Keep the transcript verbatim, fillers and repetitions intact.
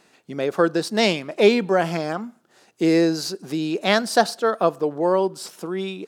You may have heard this name. Abraham is the ancestor of the world's three